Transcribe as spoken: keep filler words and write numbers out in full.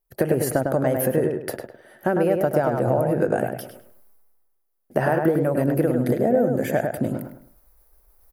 Du har lyssnat på mig förut. Han vet att jag aldrig har huvudvärk. Det här blir nog en grundligare undersökning.